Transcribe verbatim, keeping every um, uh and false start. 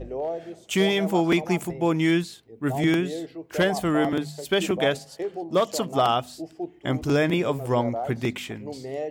Tune in for weekly football news, reviews, transfer rumors, special guests, lots of laughs, and plenty of wrong predictions.